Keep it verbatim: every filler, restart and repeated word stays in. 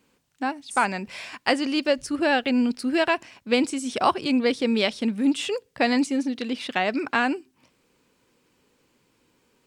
Na, spannend. Also liebe Zuhörerinnen und Zuhörer, wenn Sie sich auch irgendwelche Märchen wünschen, können Sie uns natürlich schreiben an